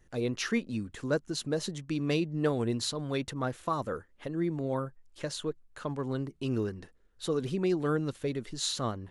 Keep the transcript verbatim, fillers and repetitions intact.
I entreat you to let this message be made known in some way to my father, Henry Moore, Keswick, Cumberland, England, so that he may learn the fate of his son,